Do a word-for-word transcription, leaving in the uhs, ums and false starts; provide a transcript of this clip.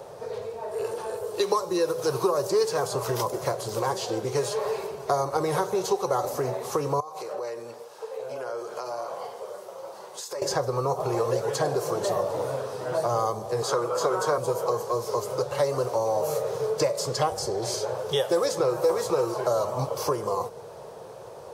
it might be a, a good idea to have some free market capitalism, actually, because, um, I mean, how can you talk about free free market when, you know, uh, states have the monopoly on legal tender, for example? Um, and so, so in terms of, of, of, of the payment of debts and taxes, yeah. there is no there is no um, free market.